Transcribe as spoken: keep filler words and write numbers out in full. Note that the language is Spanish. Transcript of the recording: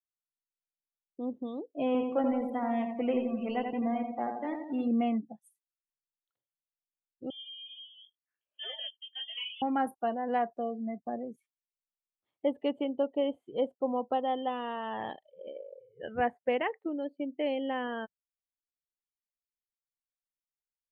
Ujú. eh, con esta que le dicen gelatina de tata y mentas, o más para la tos, me parece. Es que siento que es es como para la, eh, raspera que uno siente en la